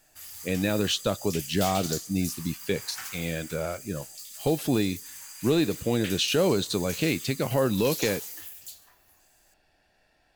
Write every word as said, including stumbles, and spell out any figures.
and now they're stuck with a job that needs to be fixed. And, uh, you know, hopefully really the point of this show is to like, hey, take a hard look at